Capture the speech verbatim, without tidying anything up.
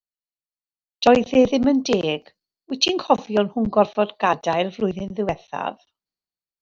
Doedd e ddim yn deg, wyt ti'n cofio nhw'n gorfod gadael flwyddyn ddiwethaf?